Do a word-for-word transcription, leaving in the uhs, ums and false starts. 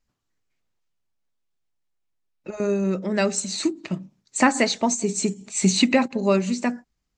Euh, on a aussi soupe. Ça, c'est, je pense, c'est c'est c'est super pour euh, juste